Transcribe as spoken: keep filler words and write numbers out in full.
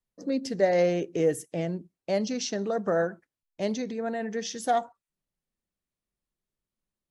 With me today is An- Angie Schindler-Berg. Angie, do you want to introduce yourself?